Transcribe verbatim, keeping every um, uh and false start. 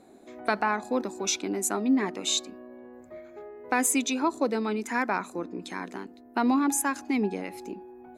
و برخورد خشک نظامی نداشتیم. بسیجی‌ها خودمانی تر برخورد می‌کردند و ما هم سخت نمی‌گرفتیم.